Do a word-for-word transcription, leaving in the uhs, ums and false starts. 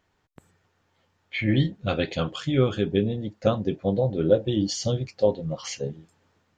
Puis avec un prieuré bénédictin dépendant de l'abbaye Saint-Victor de Marseille.